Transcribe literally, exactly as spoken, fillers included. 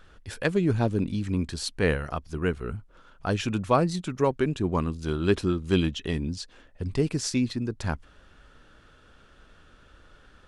If ever you have an evening to spare up the river, I should advise you to drop into one of the little village inns and take a seat in the tap.